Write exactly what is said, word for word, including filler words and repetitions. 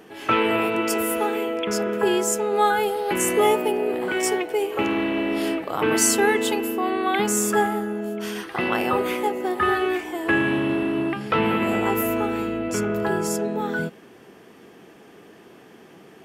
Want to find a peace of mind, what's living meant to be? Well, I'm searching for myself, on my own heaven and hell. Will I find a peace of mind?